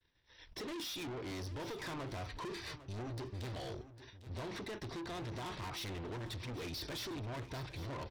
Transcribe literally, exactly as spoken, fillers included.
Today's shiur is Bava Kama Daf Kuf Yud Gimel. Don't forget to click on the Daf option in order to view a specially marked Daf tomorrow.